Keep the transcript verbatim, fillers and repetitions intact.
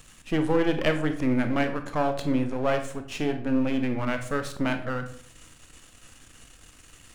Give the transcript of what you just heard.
She avoided everything that might recall to me the life which she had been leading when I first met her.